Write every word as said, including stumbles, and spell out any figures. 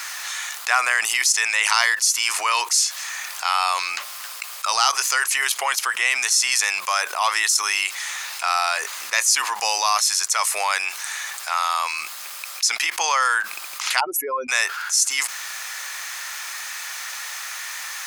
down there in Houston. They hired Steve Wilks. Um, allowed the third fewest points per game this season, but obviously uh, that Super Bowl loss is a tough one. Um, some people are kind of feeling that Steve